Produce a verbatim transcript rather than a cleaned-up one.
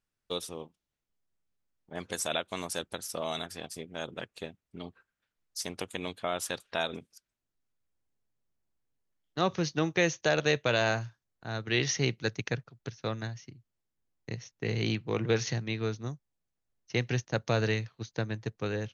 Incluso empezar a conocer personas y así, la verdad que no, siento que nunca va a ser tarde. No, pues nunca es tarde para abrirse y platicar con personas y este y volverse amigos, ¿no? Siempre está padre justamente poder